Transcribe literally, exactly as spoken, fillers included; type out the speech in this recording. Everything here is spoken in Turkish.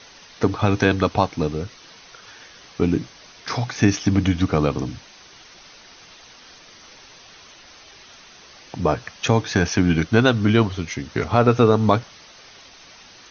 harita elimde patladı. Böyle çok sesli bir düdük alırdım. Bak çok sesli bir düdük. Neden biliyor musun çünkü? Haritadan bak